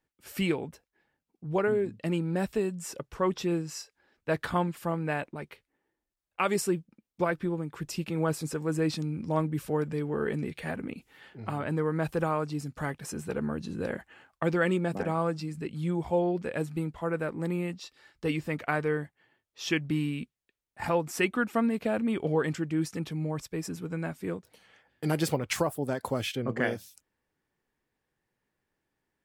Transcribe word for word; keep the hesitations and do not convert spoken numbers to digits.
field, what are mm. any methods, approaches that come from that? Like, obviously, Black people have been critiquing Western civilization long before they were in the academy. Mm-hmm. Uh, and there were methodologies and practices that emerges there. Are there any methodologies right. that you hold as being part of that lineage that you think either should be held sacred from the academy or introduced into more spaces within that field? And I just want to truffle that question okay. with,